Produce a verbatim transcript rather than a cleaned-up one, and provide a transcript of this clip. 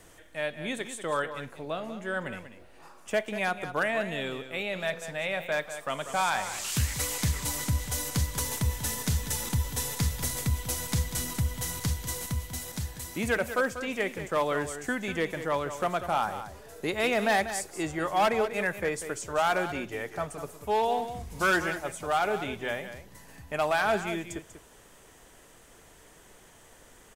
at Music Store in Cologne, Germany, checking out the brand new A M X and A F X from Akai. These are the first D J controllers, true D J controllers from Akai. The A M X is your audio interface for Serato D J. It comes with a full version of Serato D J and allows you to